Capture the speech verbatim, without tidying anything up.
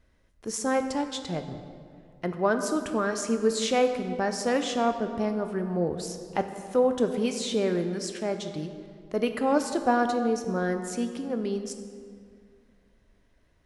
The sight touched Hadden, and once or twice he was shaken by so sharp a pang of remorse at the thought of his share in this tragedy that he cast about in his mind, seeking a means